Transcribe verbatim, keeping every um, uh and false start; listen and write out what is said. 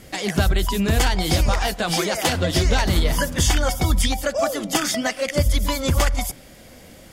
Изобретены ранее, поэтому я следую далее. Запиши на студии трек против дюжина, хотя тебе не хватит.